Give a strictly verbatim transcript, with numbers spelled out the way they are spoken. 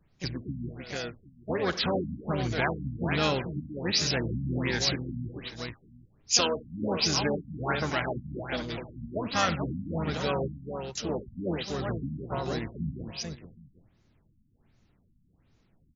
Because we were told from that, no, this is a weird situation. So, this is right from our sometimes we want to go to a place where we're already thinking.